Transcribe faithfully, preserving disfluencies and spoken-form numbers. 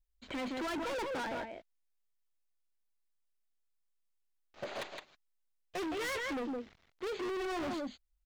test to identify it. Exactly! This mineral is